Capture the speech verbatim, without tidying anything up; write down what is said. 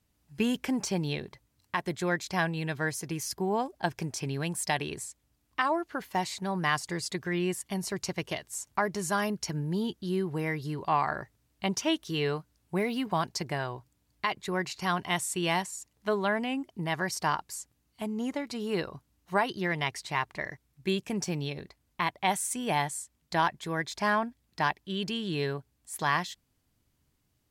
Be continued at the Georgetown University School of Continuing Studies. Our professional master's degrees and certificates are designed to meet you where you are and take you where you want to go. At Georgetown S C S, the learning never stops, and neither do you. Write your next chapter. Be continued at scs.georgetown.edu slash